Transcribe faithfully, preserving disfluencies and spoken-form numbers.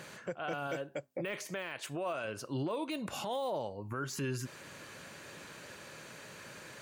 Uh, next match was Logan Paul versus